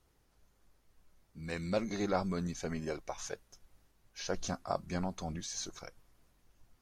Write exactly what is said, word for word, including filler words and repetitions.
Mais malgré l'harmonie familiale parfaite, chacun a bien entendu ses secrets.